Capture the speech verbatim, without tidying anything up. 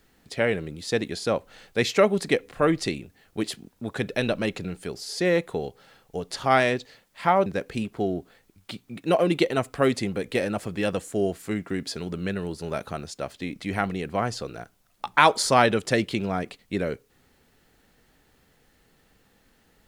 tearing them, and you said it yourself. They struggle to get protein, which could end up making them feel sick or or tired. How that people not only get enough protein, but get enough of the other four food groups and all the minerals and all that kind of stuff? Do you, do you have any advice on that? Outside of taking, like, you know...